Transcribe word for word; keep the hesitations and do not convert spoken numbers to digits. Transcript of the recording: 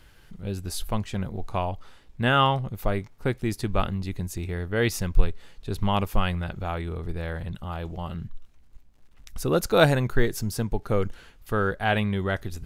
as this function it will call. Now if I click these two buttons, you can see here very simply just modifying that value over there in I one. So let's go ahead and create some simple code for adding new records